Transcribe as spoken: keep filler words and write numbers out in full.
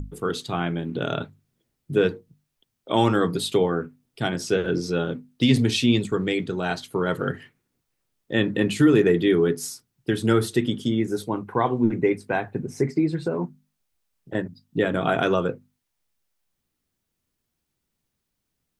the first time, and uh, the owner of the store kind of says, uh, "These machines were made to last forever," and and truly they do. It's there's no sticky keys. This one probably dates back to the sixties or so, and yeah, no, I, I love it.